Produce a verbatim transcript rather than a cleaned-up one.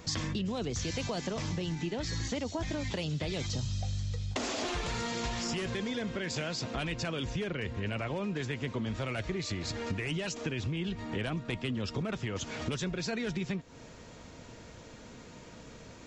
y nueve siete cuatro, veintidós cero cuatro treinta y ocho. siete mil empresas han echado el cierre en Aragón desde que comenzara la crisis. De ellas, tres mil eran pequeños comercios. Los empresarios dicen